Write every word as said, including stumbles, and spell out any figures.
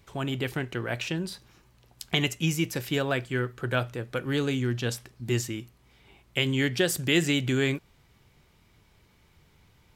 twenty different directions. And it's easy to feel like you're productive, but really you're just busy. And you're just busy doing